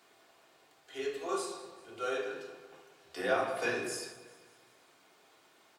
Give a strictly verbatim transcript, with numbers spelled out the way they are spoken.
Petrus bedeutet der Fels.